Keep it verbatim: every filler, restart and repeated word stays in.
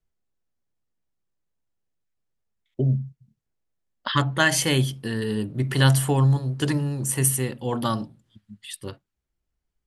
Hatta şey e, bir platformun dırın sesi oradan çıkmıştı.